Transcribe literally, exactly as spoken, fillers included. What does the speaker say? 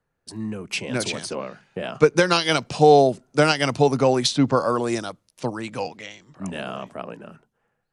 no chance, no chance whatsoever. Yeah, but they're not going to pull. They're not going to pull the goalie super early in a three goal game. Probably. No, probably not.